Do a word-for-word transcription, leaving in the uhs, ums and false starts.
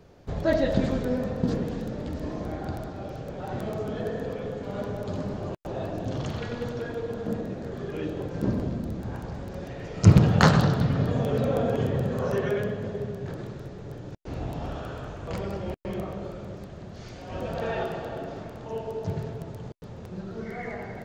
再写踢过去。